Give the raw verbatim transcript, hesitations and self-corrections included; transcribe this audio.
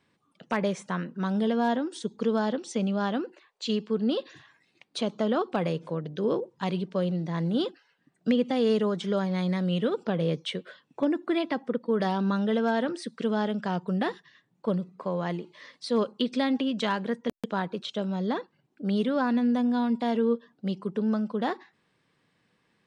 పడేస్తాం. మంగళవారం, శుక్రవారం, శనివారం చీపుర్ని చెత్తలో పడేయకూడదు. అరిగిపోయిన దాన్ని మిగతా ఏ రోజులో అయినా మీరు పడేయచ్చు. కొనుక్కునేటప్పుడు కూడా మంగళవారం, శుక్రవారం కాకుండా కొనుక్కోవాలి. సో ఇట్లాంటి జాగ్రత్తలు పాటించడం వల్ల మీరు ఆనందంగా ఉంటారు, మీ కుటుంబం కూడా